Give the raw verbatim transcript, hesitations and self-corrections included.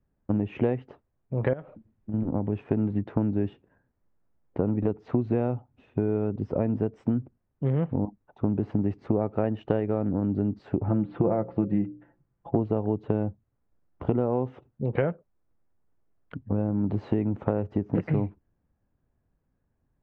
nicht schlecht. Okay. Aber ich finde, sie tun sich dann wieder zu sehr für das Einsetzen mhm. und so ein bisschen sich zu arg reinsteigern und sind zu, haben zu arg so die rosarote Brille auf. Okay. Ähm, deswegen feiere ich die jetzt nicht so.